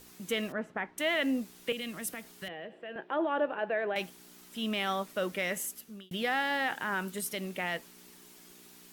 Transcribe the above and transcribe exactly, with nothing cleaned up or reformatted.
didn't respect it, and they didn't respect this. And a lot of other like female focused media um, just didn't get